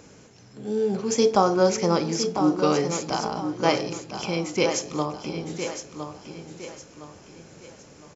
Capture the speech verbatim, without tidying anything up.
Mm, who say toddlers cannot use Google and stuff? Like, can still explore things.